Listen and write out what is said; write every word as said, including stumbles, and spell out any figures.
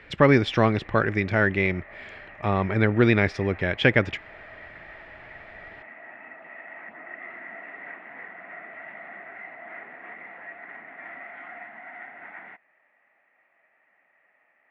It's probably the strongest part of the entire game, um, and they're really nice to look at. Check out the...